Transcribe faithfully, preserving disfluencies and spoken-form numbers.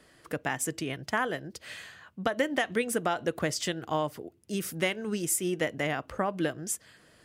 capacity and talent. But then that brings about the question of, if then we see that there are problems,